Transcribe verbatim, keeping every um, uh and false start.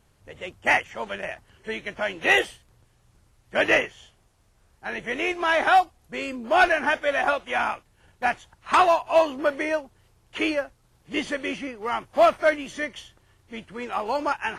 They take cash over there. So you can turn this to this. And if you need my help, be more than happy to help you out. That's Holler Oldsmobile, Kia, Mitsubishi. We're on four thirty-six between Aloma and